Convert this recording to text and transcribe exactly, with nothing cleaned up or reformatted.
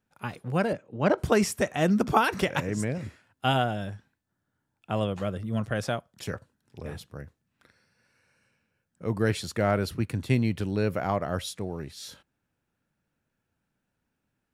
I what a what a place to end the podcast. Amen. Uh, I love it, brother. You want to pray us out? Sure. Let yeah. us pray. Oh, gracious God, as we continue to live out our stories,